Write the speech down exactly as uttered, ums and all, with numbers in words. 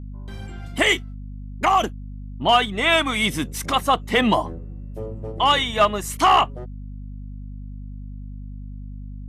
Hey! God! My name is Tsukasa Tenma. I am Star!